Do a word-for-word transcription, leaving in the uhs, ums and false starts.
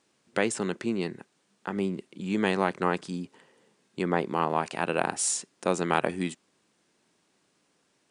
based on opinion. I mean, you may like Nike, your mate might like Adidas. Doesn't matter who's